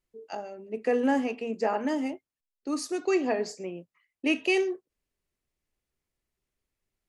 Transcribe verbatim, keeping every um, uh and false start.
अ, निकलना है, कहीं जाना है, तो उसमें कोई हर्ज नहीं है। लेकिन